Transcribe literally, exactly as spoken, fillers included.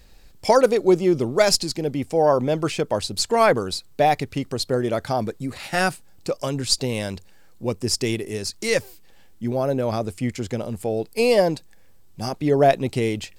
part of it with you. The rest is going to be for our membership, our subscribers back at peak prosperity dot com. But you have to understand what this data is if you want to know how the future is going to unfold and not be a rat in a cage